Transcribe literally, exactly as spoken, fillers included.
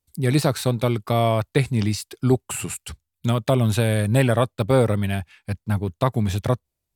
ja lisaks on tal ka tehnilist luksust. No tal on see nelja ratta pööramine, et nagu tagumised ratt